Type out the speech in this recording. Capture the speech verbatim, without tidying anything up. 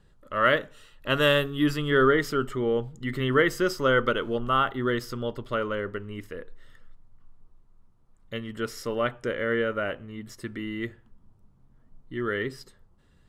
All right. And then using your eraser tool, you can erase this layer, but it will not erase the multiply layer beneath it. And you just select the area that needs to be erased.